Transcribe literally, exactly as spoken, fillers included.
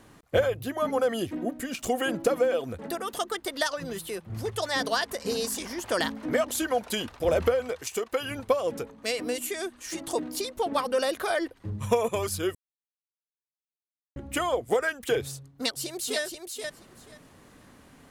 Eh, hey, dis-moi mon ami, où puis-je trouver une taverne? De l'autre côté de la rue, monsieur. Vous tournez à droite et c'est juste là. Merci mon petit, pour la peine, je te paye une pinte. Mais monsieur, je suis trop petit pour boire de l'alcool. Oh, c'est... Tiens, voilà une pièce. Merci monsieur. Merci monsieur.